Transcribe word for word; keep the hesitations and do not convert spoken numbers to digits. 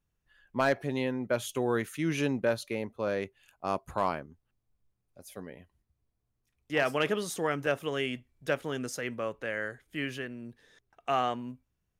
My opinion, best story, Fusion, best gameplay, uh, Prime. That's for me. Yeah, when it comes to story, I'm definitely definitely in the same boat there. Fusion, um,